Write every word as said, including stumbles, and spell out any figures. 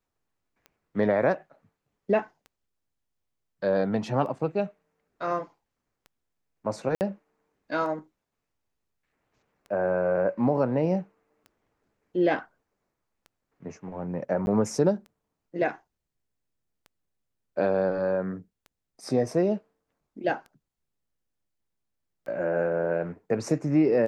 من العراق؟ لا. آه، من شمال افريقيا؟ اه. مصريه؟ اه. آه، مغنيه؟ لا. مش مغنيه. آه، ممثله؟ لا. آه، سياسيه؟ لا. آه، طب الست دي